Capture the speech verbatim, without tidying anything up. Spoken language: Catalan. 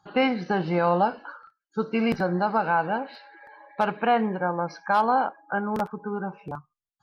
Papers de geòleg s'utilitzen de vegades per prendre l'escala en una fotografia.